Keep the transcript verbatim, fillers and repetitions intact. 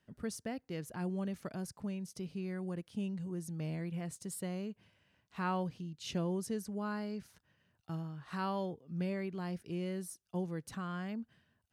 perspectives. I wanted for us queens to hear what a king who is married has to say, how he chose his wife, uh, how married life is over time,